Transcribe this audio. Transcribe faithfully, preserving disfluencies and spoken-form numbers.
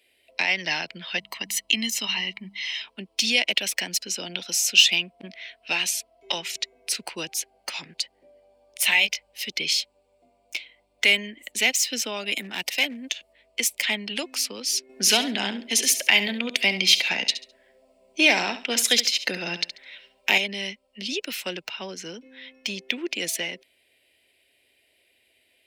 einladen, heute kurz innezuhalten und dir etwas ganz Besonderes zu schenken, was oft zu kurz kommt. Zeit für dich. Denn Selbstfürsorge im Advent ist kein Luxus, sondern es ist eine Notwendigkeit. Ja, du hast richtig gehört. Eine liebevolle Pause, die du dir selbst